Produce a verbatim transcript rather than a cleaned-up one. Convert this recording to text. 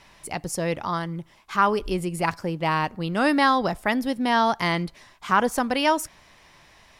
episode on how it is exactly that we know Mel, we're friends with Mel, and how does somebody else